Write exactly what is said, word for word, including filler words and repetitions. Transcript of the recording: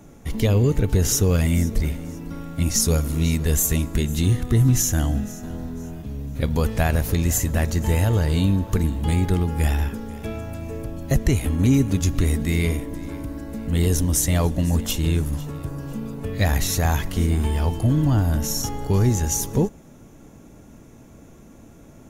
que a outra pessoa entre em sua vida sem pedir permissão. É botar a felicidade dela em primeiro lugar. É ter medo de perder, mesmo sem algum motivo. É achar que algumas coisas